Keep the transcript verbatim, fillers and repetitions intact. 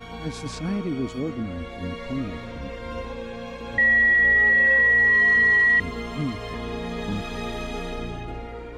The society was organized in the twentieth century.